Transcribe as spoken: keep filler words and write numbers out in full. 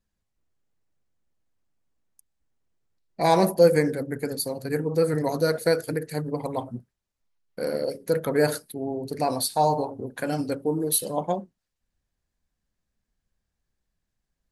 اه عملت دايفنج قبل كده صراحة. تجربة الدايفنج لوحدها كفاية تخليك تحب البحر الأحمر. آه، تركب يخت وتطلع مع أصحابك والكلام ده كله صراحة.